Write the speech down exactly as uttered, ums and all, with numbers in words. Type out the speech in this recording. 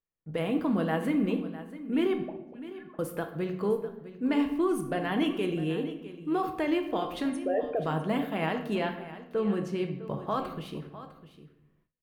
Bank ملازم نے میرے مستقبل کو محفوظ بنانے کے لیے مختلف آپشنز پر تبادلہ خیال کیا تو مجھے بہت خوشی ہوئی۔